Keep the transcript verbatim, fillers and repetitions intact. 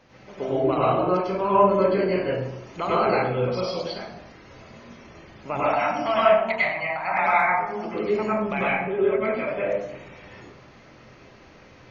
phụ vợ lo cho con, lo cho gia đình, đó là người có sâu sắc. Và thẳng thôi, cái căn nhà ba cũng được năm bạn đưa đến quán cà phê.